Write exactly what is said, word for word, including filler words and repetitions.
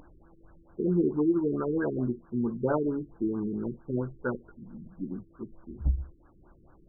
Umuhungu nawe yanditse umudari w'ishimwe na Pastor Tugira inshuti.